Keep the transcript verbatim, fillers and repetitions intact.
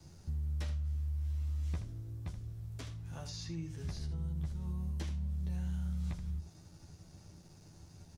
I see the sun go down.